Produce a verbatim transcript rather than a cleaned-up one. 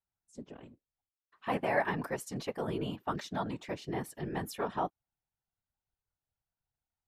to join. Hi there, I'm Kristen Ciccolini, functional nutritionist and menstrual health